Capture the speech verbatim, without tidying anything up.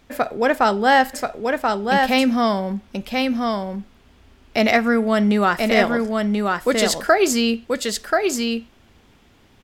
If I, what if I left? What if I left? And came home and came home, and everyone knew I failed. And everyone knew I failed. Which is crazy. Which is crazy.